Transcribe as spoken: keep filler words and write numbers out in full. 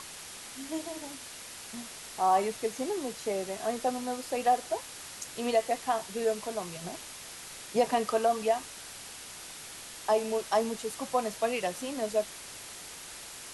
Ay, es que el cine es muy chévere. A mí también me gusta ir harto. Y mira que acá, yo vivo en Colombia, ¿no? Y acá en Colombia hay, mu- hay muchos cupones para ir al cine. O sea,